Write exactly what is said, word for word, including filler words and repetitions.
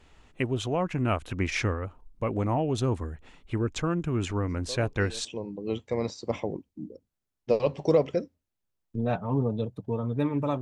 It was large enough to be sure, but when all was over, he returned to his room and sat اتدربت there. ايه s- اصلا غير كمان السباحه وال... دربت كوره قبل كده؟ لا، عمري ما جربت كورة. أنا دايما بلعب